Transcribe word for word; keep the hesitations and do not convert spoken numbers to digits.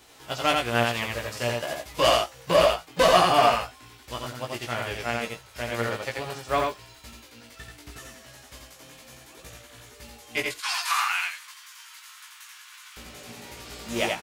That's not gonna happen anything that said that. Buh, buh, buh! What, what's he trying to do? Trying to get, trying to get rid of a tickle in his throat? It's time! Yeah.